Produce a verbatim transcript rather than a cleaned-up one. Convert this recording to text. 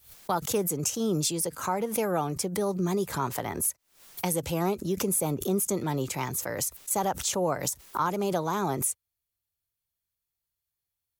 while kids and teens use a card of their own to build money confidence. As a parent, you can send instant money transfers, set up chores, automate allowance,